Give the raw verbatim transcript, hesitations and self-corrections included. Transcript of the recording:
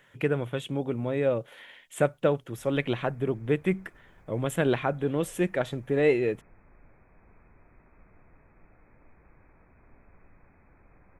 كده ما فيهاش موج، الميه ثابته وبتوصل لك لحد ركبتك، او مثلا لحد نصك عشان تلاقي.